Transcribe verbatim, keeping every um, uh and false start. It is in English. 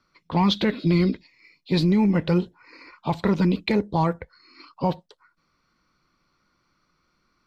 Cronstedt named his new metal after the nickel part of